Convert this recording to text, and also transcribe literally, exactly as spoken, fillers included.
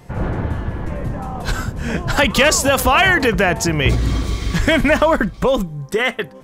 I guess the fire did that to me. And now we're both dead.